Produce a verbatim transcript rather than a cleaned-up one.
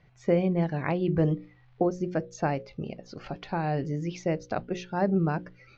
Zähne reiben, oh, sie verzeiht mir, so fatal sie sich selbst auch beschreiben mag,